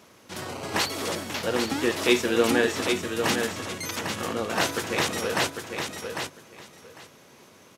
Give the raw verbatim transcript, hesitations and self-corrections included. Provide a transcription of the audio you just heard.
Let him get a taste of his own medicine, taste of his own medicine. I don't know, that pertains with, pertains with.